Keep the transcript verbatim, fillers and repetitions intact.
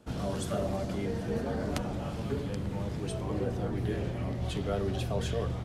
Our style of hockey, respond, I thought we did. Too bad we just fell short.